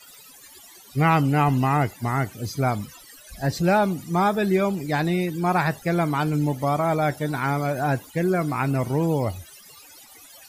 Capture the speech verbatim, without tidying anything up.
نعم نعم، معك معك اسلام. اسلام، ما باليوم يعني ما راح اتكلم عن المباراة، لكن اتكلم عن الروح.